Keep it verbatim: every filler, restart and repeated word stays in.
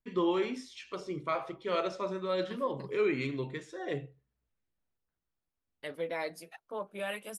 dois, tipo assim, fa- fiquei horas fazendo ela de novo. Eu ia enlouquecer. É verdade. Pô, pior é que eu